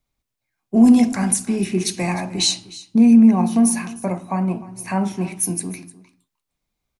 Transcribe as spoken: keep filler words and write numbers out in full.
Үүнийг ганц би хэлж байгаа биш. Нийгмийн олон салбар ухааны санал нэгдсэн зүйл.